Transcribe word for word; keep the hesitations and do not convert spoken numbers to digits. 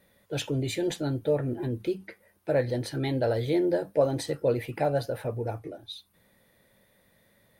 Les condicions d'entorn antic per al llançament de l'agenda poden ser qualificades de favorables.